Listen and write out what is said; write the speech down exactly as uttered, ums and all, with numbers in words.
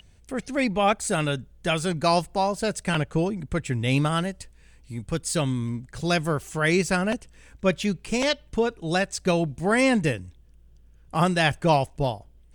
For three bucks on a dozen golf balls, that's kind of cool. You can put your name on it. You can put some clever phrase on it. But you can't put Let's Go Brandon on that golf ball.